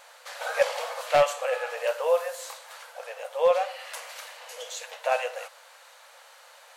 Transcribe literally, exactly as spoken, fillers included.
Juntar os colegas vereadores, a vereadora, a secretária da